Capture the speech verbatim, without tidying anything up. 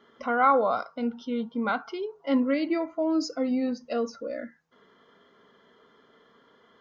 Tarawa and Kiritimati, and radiophones are used elsewhere.